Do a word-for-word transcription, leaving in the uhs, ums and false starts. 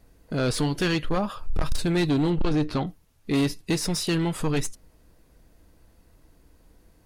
Euh, son territoire, parsemé de nombreux étangs, est essentiellement forestier.